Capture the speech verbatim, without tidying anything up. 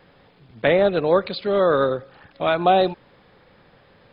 band and orchestra, or uh, my